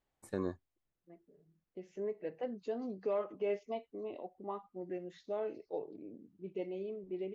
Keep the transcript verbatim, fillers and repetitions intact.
seni. Kesinlikle. Kesinlikle. Tabii canım gör, gezmek mi okumak mı demişler. O, bir deneyim birebir